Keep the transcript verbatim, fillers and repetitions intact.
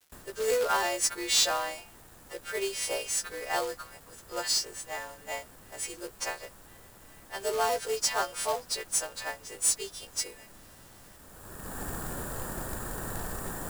The blue eyes grew shy, the pretty face grew eloquent with blushes now and then as he looked at it, and the lively tongue faltered sometimes in speaking to him.